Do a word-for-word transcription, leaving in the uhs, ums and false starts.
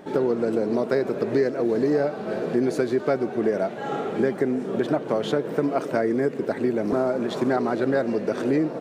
المعطيات الطبيه الاوليه لنسجي با دو كوليرا، لكن باش نقطعوا الشك ثم اخذ عينات لتحليلها مع الاجتماع مع جميع المدخلين.